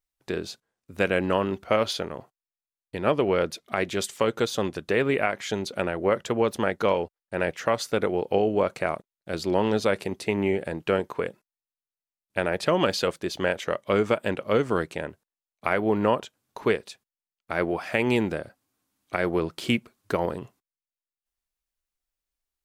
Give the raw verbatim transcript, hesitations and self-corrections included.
factors that are non-personal. In other words, I just focus on the daily actions and I work towards my goal, and I trust that it will all work out as long as I continue and don't quit. And I tell myself this mantra over and over again. I will not quit. I will hang in there. I will keep going.